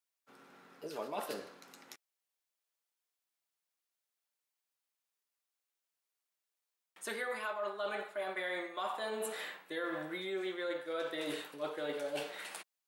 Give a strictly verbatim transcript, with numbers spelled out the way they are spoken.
This is one muffin. So here we have our lemon cranberry muffins. They're really, really good. They look really good.